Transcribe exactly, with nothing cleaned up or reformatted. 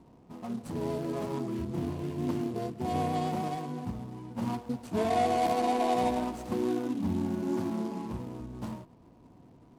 Until we meet again, happy trails to you.